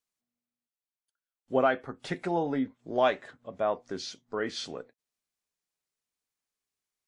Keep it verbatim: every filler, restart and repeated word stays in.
What I particularly like about this bracelet